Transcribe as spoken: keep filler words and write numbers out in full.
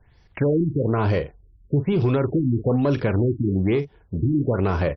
Train کرنا ہے، کسی ہنر کو مکمل کرنے کے لیے ڈھیل کرنا ہے۔